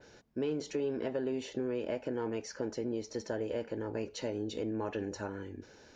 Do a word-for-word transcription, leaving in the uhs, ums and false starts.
Mainstream evolutionary economics continues to study economic change in modern time.